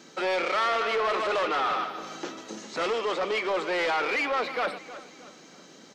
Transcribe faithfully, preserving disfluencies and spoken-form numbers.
De Radio Barcelona. Saludos amigos de Arribas Castilla.